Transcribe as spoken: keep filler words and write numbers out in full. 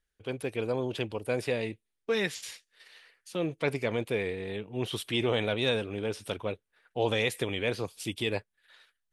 repente que les damos mucha importancia y pues son prácticamente un suspiro en la vida del universo tal cual, o de este universo siquiera.